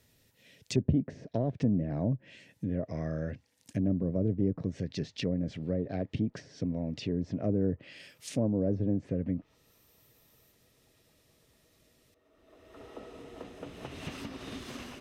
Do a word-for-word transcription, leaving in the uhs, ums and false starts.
To peaks often now, there are a number of other vehicles that just join us right at peaks, some volunteers and other former residents that have been